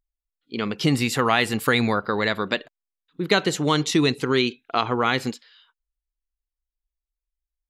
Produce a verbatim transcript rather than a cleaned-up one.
you know, McKinsey's Horizon framework or whatever. But we've got this one, two, and three uh, horizons.